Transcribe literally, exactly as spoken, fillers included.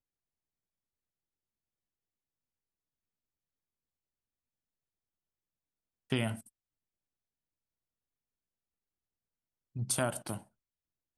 Sì, certo.